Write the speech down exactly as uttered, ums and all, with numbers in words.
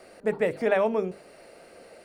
เป็ดเป็ดคืออะไรวะมึง